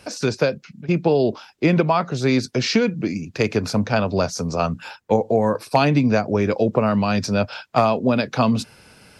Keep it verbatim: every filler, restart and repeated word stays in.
justice that people in democracies should be taking some kind of lessons on, or, or finding that way to open our minds enough uh, when it comes